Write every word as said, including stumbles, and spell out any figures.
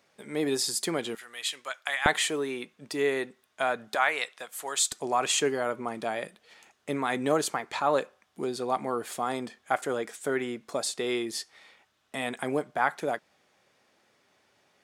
maybe this is too much information, but I actually did a diet that forced a lot of sugar out of my diet. And my, I noticed my palate was a lot more refined after like thirty plus days. And I went back to that.